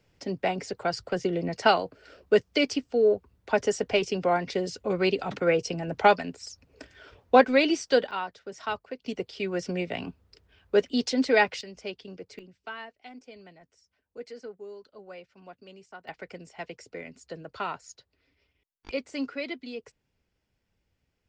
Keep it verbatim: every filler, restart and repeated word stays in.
banks across KwaZulu-Natal, with thirty-four participating branches already operating in the province. What really stood out was how quickly the queue was moving, with each interaction taking between five and ten minutes, which is a world away from what many South Africans have experienced in the past. It's incredibly exciting